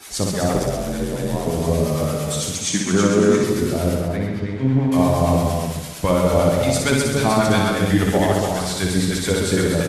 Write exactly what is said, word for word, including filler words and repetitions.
something else called superhero uh, but uh, he spent some time in, in beautiful art.